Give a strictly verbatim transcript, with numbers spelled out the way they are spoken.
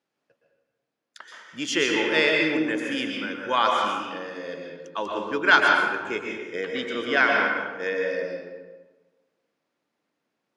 Dicevo, è un film quasi eh, autobiografico, perché eh, ritroviamo eh,